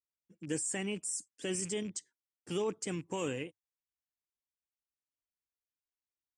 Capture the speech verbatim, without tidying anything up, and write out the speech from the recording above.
the Senate's president pro tempore.